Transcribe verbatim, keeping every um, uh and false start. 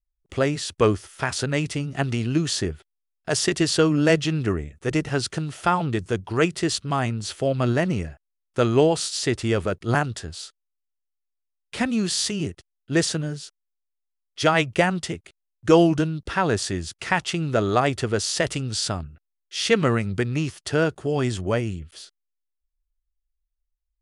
place both fascinating and elusive, a city so legendary that it has confounded the greatest minds for millennia, the lost city of Atlantis. Can you see it, listeners? Gigantic, golden palaces catching the light of a setting sun, shimmering beneath turquoise waves.